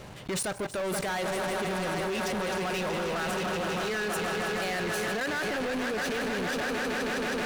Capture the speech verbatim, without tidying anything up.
You're stuck with those guys that have given them way too much money over the last twenty years, and they're not going to win you a championship.